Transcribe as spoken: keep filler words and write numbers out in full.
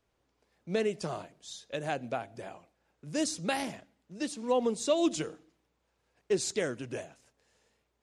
many times and hadn't backed down. This man, this Roman soldier, is scared to death.